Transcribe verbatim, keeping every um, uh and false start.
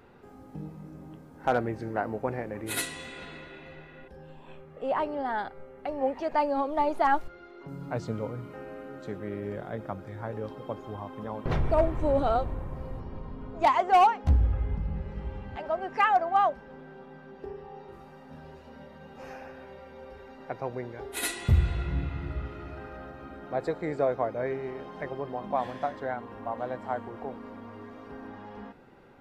Hay là mình dừng lại mối quan hệ này đi? Ý anh là anh muốn chia tay ngày hôm nay sao? Anh xin lỗi, chỉ vì anh cảm thấy hai đứa không còn phù hợp với nhau nữa. Không phù hợp? Dạ rồi, anh có người khác rồi đúng không? Anh thông minh đó. Mà trước khi rời khỏi đây, anh có một món quà muốn tặng cho em vào Valentine cuối cùng.